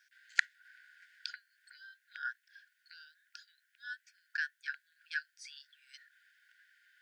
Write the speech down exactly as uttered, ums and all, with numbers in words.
土瓜灣附近有無幼稚園？